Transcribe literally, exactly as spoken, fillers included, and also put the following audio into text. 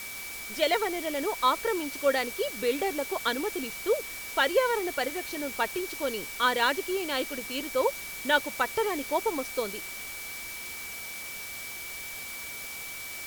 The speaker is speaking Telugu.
జలవనరులను ఆక్రమించుకోవడానికి బిల్డర్లకు అనుమతులిస్తూ పర్యావరణ పరిరక్షణను పట్టించుకోని ఆ రాజకీయ నాయకుడి తీరుతో నాకు పట్టరాని కోపమొస్తోంది.